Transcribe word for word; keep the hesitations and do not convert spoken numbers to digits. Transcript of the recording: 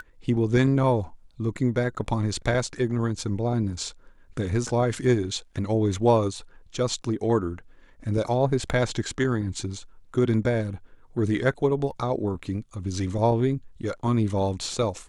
He will then know, looking back upon his past ignorance and blindness, that his life is, and always was, justly ordered, and that all his past experiences, good and bad, were the equitable outworking of his evolving yet unevolved self.